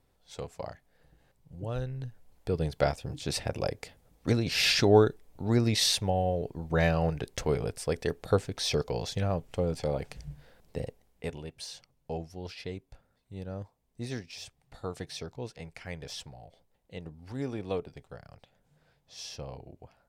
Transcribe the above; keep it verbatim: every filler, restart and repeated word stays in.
so far. One building's bathrooms just had like really short, really small, round toilets. Like they're perfect circles. You know how toilets are like that ellipse oval shape, you know? These are just perfect circles and kind of small and really low to the ground. So